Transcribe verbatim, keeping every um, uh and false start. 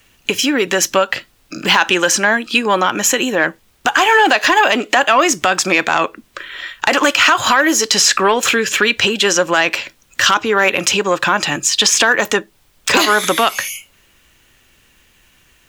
If you read this book, happy listener, you will not miss it either. But I don't know, that kind of, that always bugs me about, I don't like, how hard is it to scroll through three pages of like copyright and table of contents? Just start at the cover of the book.